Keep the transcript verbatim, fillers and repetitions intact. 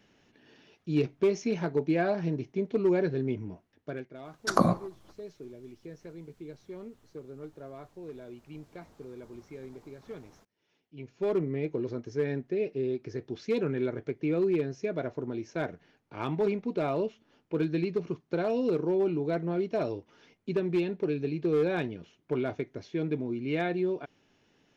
y especies acopiadas en distintos lugares del mismo. Para el trabajo del suceso y las diligencias de investigación se ordenó el trabajo de la Vicrim Castro de la Policía de Investigaciones. Informe con los antecedentes eh, que se expusieron en la respectiva audiencia para formalizar a ambos imputados por el delito frustrado de robo en lugar no habitado y también por el delito de daños, por la afectación de mobiliario